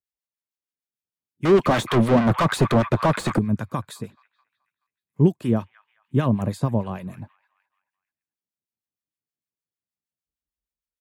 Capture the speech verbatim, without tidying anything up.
Julkaistu vuonna kaksituhattakaksikymmentäkaksi. Lukija Jalmari Savolainen.